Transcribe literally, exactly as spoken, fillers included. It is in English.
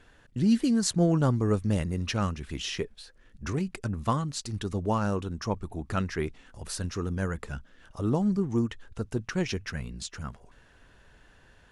Leaving a small number of men in charge of his ships, Drake advanced into the wild and tropical country of Central America along the route that the treasure trains travel.